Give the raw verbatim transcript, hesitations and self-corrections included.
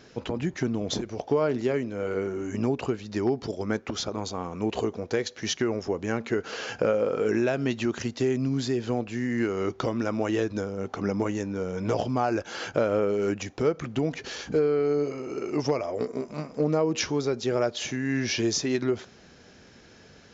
Entendu que non, c'est pourquoi il y a une, une autre vidéo pour remettre tout ça dans un autre contexte, puisqu'on voit bien que euh, la médiocrité nous est vendue euh, comme la moyenne, euh, comme la moyenne normale euh, du peuple. Donc euh, voilà, on, on, on a autre chose à dire là-dessus. J'ai essayé de le